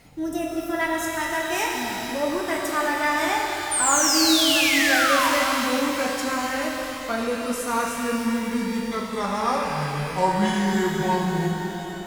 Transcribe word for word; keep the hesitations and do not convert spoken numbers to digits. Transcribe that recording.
मुझे त्रिकोणा का सिखा करके बहुत अच्छा लगा है और भी बहुत अच्छा है। पहले तो सांस लेने में भी दिक्कत रहा, अभी